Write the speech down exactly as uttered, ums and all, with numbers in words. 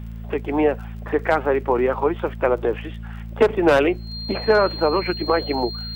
και μια ξεκάθαρη πορεία, χωρίς αυταπατεύσεις, και απ' την άλλη ήξερα ότι θα δώσω τη μάχη μου